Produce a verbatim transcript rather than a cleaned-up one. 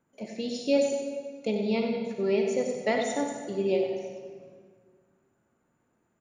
efigies tenían influencias persas y griegas.